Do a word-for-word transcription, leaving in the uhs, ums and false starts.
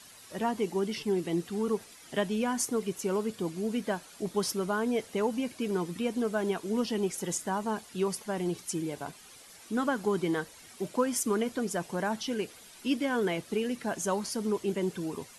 rade godišnju inventuru radi jasnog i cjelovitog uvida u poslovanje te objektivnog vrijednovanja uloženih sredstava i ostvarenih ciljeva. Nova godina u kojoj smo netom zakoračili idealna je prilika za osobnu inventuru.